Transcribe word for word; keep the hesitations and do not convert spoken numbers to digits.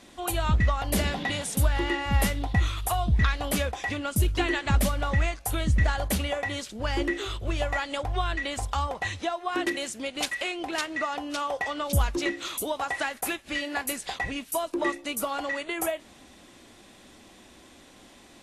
You gun them this when. Oh, and where you know see Canada gonna wait crystal clear this when. Where and you want this, oh, you want this, me this England gun now. Oh no, watch it, oversized clip in this. We first bust the gun with the red.